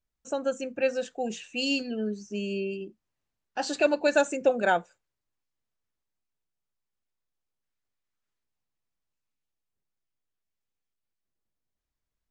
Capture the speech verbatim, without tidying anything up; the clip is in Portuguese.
São das empresas com os filhos e achas que é uma coisa assim tão grave?